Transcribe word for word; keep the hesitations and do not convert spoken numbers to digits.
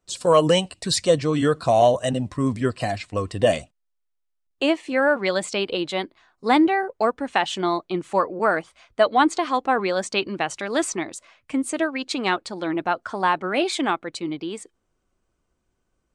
for a link to schedule your call and improve your cash flow today. If you're a real estate agent, lender, or professional in Fort Worth that wants to help our real estate investor listeners, consider reaching out to learn about collaboration opportunities